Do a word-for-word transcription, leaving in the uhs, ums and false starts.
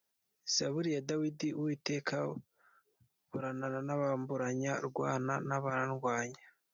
Zaburi ya Dawidi. Uwiteka burana n'abamburanya, rwana n'abandwanya.